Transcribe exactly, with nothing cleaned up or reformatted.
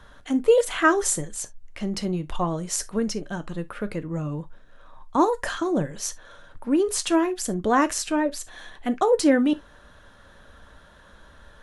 And these houses, continued Polly, squinting up at a crooked row, all colors, green stripes and black stripes, and oh dear me,